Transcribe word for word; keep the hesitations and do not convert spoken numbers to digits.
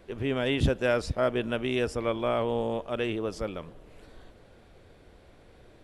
फ़ी मईशत अस्हाबिन नबी सल्लल्लाहु अलैहि वसल्लम।